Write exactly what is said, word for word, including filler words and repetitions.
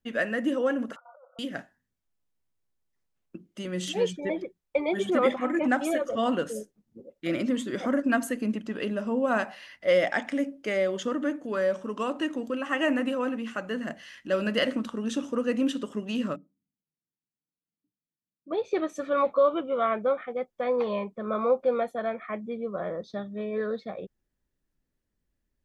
بيبقى النادي هو اللي متحكم فيها. انت مش مش ماشي، بتبقي النادي النادي مش بيبقى بتبقي حرة متحكم فيها نفسك بس. خالص. يعني انت مش بتبقي حرة نفسك، انت بتبقي اللي هو آه، اكلك آه، وشربك وخروجاتك وكل حاجة النادي هو اللي بيحددها. لو النادي قالك ما تخرجيش الخروجة دي مش هتخرجيها. ماشي، بس في المقابل بيبقى عندهم حاجات تانية. يعني طب ما ممكن مثلا حد بيبقى شغال وشقي